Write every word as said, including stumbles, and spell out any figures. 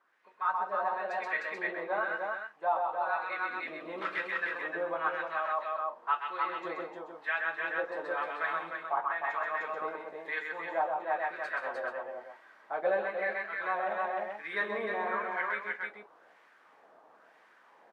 पाँच हजार M H की बैटरी मिलेगा। जो आपको आगे भी के अंदर वीडियो बनाना चाहते हो, आपको ये जो ज्यादा ज्यादा चले आप कहीं पार्ट टाइम जॉब करो, फेसबुक पे आपके लिए अच्छा रहेगा। अगला लेके अगला है Realme Nano थर्टी फिफ्टी